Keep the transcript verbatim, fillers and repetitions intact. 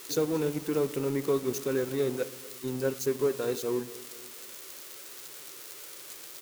Ezagun egitura autonomikoak Euskal Herria indartzeko eta ez ahultzeko.